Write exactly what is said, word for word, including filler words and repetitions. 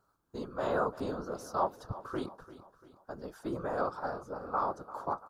The male gives a soft creak, and the female has a loud quack.